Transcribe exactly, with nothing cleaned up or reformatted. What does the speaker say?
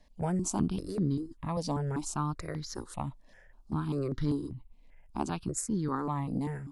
One Sunday evening, I was on my solitary sofa, lying in pain, as I can see you are lying now.